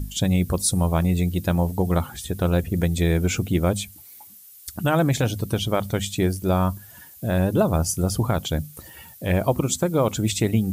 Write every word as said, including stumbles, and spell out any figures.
i podsumowanie. Dzięki temu w Google'ach się to lepiej będzie wyszukiwać. No ale myślę, że to też wartość jest dla, dla Was, dla słuchaczy. Oprócz tego oczywiście link